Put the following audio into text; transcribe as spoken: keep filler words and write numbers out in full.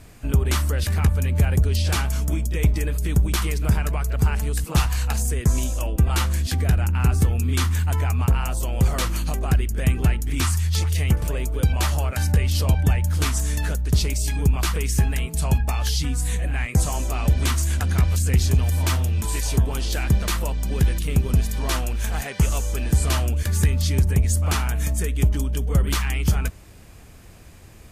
Know they fresh, confident, got a good shine. Weekday didn't fit weekends, know how to rock them high heels fly. I said me, oh my, she got her eyes on me. I got my eyes on her, her body bang like beats. She can't play with my heart, I stay sharp like cleats. Cut the chase, you in my face, and I ain't talking about sheets, and I ain't talking about weeks. A conversation on phones, it's your one shot to fuck with a king on his throne. I have you up in the zone, send chills down your spine. Tell your dude to worry, I ain't trying to